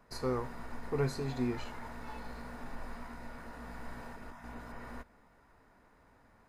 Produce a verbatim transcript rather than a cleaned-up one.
Sou eu, por esses dias.